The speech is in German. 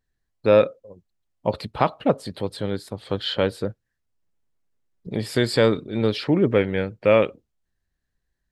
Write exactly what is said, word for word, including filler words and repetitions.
Da, auch die Parkplatzsituation ist da voll scheiße. Ich sehe es ja in der Schule bei mir. Da